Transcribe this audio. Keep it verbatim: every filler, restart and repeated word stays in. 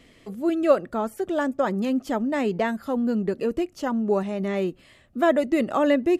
Vui nhộn có sức lan tỏa nhanh chóng này đang không ngừng được yêu thích trong mùa hè này, và đội tuyển Olympic